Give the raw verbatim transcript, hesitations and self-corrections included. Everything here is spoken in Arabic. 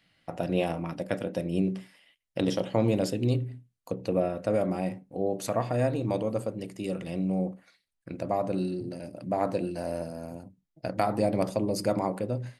تانية مع دكاترة تانيين اللي شرحهم يناسبني كنت بتابع معاه. وبصراحة يعني الموضوع ده فادني كتير، لأنه أنت بعد ال بعد ال بعد يعني ما تخلص جامعة وكده